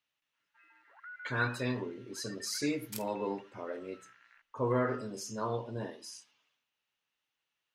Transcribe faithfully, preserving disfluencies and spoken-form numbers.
Cantengue is a massive mobile pyramid covered in snow and ice.